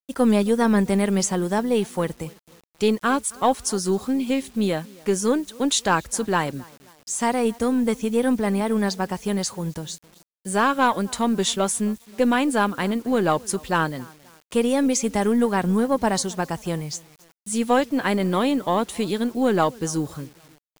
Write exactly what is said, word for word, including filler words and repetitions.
me ayuda a mantenerme saludable y fuerte. Den Arzt aufzusuchen hilft mir, gesund und stark zu bleiben. Sarah y Tom decidieron planear unas vacaciones juntos. Sarah und Tom beschlossen, gemeinsam einen Urlaub zu planen. Querían visitar un lugar nuevo para sus vacaciones. Sie wollten einen neuen Ort für ihren Urlaub besuchen.